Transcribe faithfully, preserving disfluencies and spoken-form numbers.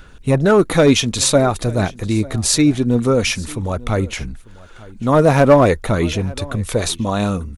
He had no occasion to say after that that he had conceived an aversion for my patron. Neither had I occasion to confess my own.